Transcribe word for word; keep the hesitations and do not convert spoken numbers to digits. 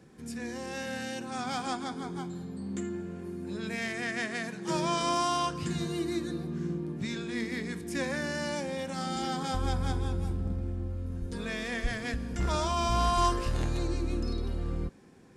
Let our King be lifted up. Let our